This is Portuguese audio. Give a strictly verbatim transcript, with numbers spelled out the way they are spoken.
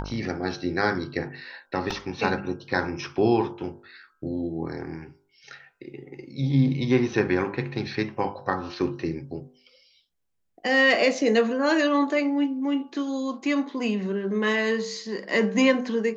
ativa, mais dinâmica, talvez começar Sim. a praticar um desporto. O, um, e, e a Isabel, o que é que tem feito para ocupar o seu tempo? Uh, é assim, na verdade eu não tenho muito, muito tempo livre, mas dentro de